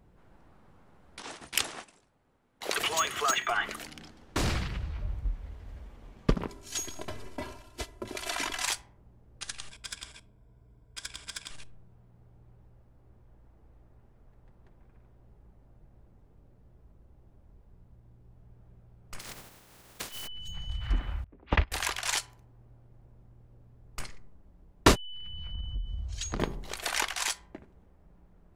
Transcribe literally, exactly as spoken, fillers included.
Deploying flashbang.